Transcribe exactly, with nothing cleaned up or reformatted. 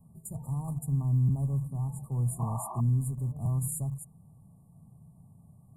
To add to my metal crash course list, the music of L. Sex